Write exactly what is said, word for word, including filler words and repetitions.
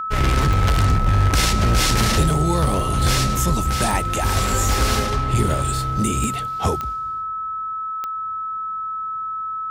In a world full of bad guys, heroes need hope.